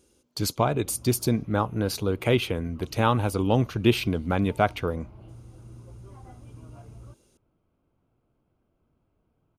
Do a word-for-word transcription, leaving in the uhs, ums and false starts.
Despite its distant mountainous location, the town has a long tradition of manufacturing.